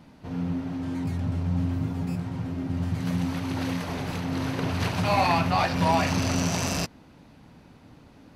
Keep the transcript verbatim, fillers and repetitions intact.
Oh, nice line.